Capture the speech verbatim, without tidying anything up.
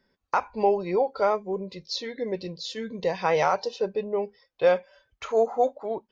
Ab Morioka wurden die Züge mit den Zügen der Hayate-Verbindung der Tōhoku